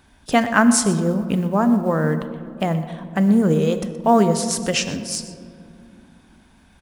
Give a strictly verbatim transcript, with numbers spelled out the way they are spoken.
can answer you in one word and annihilate all your suspicions.